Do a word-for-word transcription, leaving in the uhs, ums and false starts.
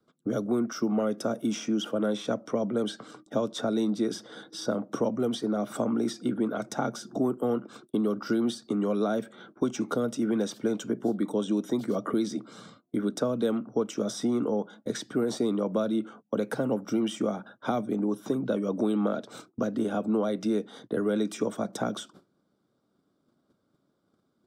We are going through marital issues, financial problems, health challenges, some problems in our families, even attacks going on in your dreams, in your life, which you can't even explain to people because you will think you are crazy. If you tell them what you are seeing or experiencing in your body or the kind of dreams you are having, they will think that you are going mad, but they have no idea the reality of attacks